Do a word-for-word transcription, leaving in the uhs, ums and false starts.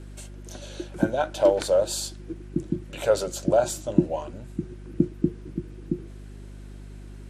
And that tells us, because it's less than one,